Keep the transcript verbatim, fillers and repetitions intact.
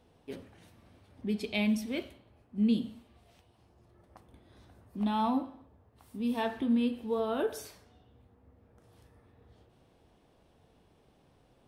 which ends with ni. Now we have to make words